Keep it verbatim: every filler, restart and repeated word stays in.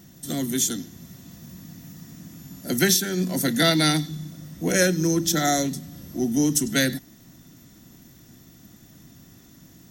No vision. A vision of a Ghana where no child will go to bed